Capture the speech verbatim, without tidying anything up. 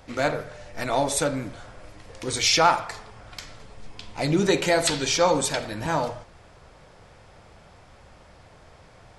better. And all of a sudden, it was a shock. I knew they canceled the shows, Heaven and Hell.